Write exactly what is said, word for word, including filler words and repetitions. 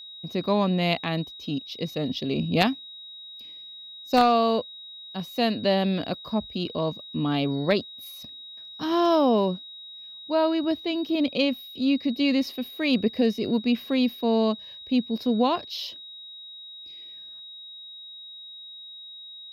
to go on there and teach, essentially. Yeah. So I sent them a copy of my rates. Oh, well, we were thinking if you could do this for free because it would be free for people to watch.